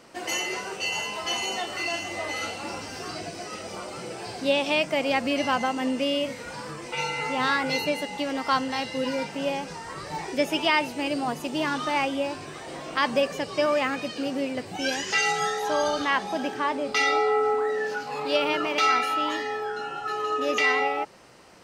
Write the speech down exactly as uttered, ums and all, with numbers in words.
ये है करियाबीर बाबा मंदिर। यहाँ आने से सबकी मनोकामनाएं पूरी होती है। जैसे कि आज मेरी मौसी भी यहाँ पर आई है, आप देख सकते हो यहाँ कितनी भीड़ लगती है। तो मैं आपको दिखा देती हूँ। ये है मेरे मासी, ये जा रहे हैं।